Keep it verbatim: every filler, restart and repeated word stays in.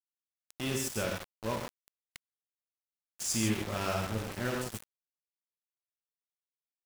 is stuck. Well, see you. Uh,